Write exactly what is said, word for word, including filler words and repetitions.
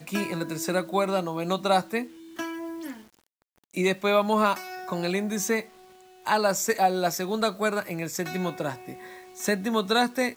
aquí en la tercera cuerda, noveno traste. Y después vamos a con el índice a la, a la segunda cuerda en el séptimo traste. Séptimo traste,